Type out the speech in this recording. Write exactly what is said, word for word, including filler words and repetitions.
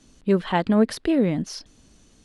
You've had no experience.